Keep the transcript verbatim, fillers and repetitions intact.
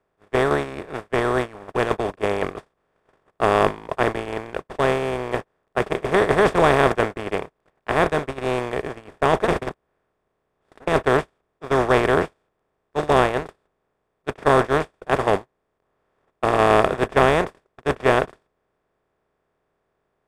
very, very winnable games. Um, I mean, playing, like, here, here's who I have them beating. I have them beating the Falcons, Panthers, the Raiders, the Lions, the Chargers at home, uh, the Giants, the Jets,